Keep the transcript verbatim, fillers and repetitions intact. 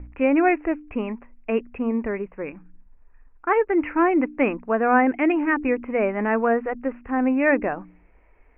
January fifteenth, eighteen thirty-three. I have been trying to think whether I am any happier today than I was at this time a year ago.